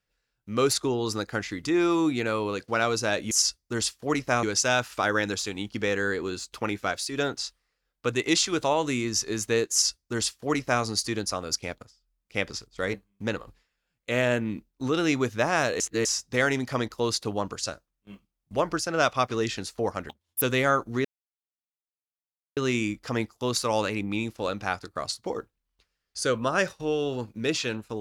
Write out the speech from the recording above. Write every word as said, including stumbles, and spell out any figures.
most schools in the country do. You know, like when I was at, there's forty thousand U S F. I ran their student incubator. It was twenty-five students. But the issue with all these is that there's forty thousand students on those campus campuses, right? Minimum. And literally with that, it's, it's, they aren't even coming close to one percent. one percent of that population is four hundred. So they aren't really, really coming close at all to any meaningful impact across the board. So my whole mission for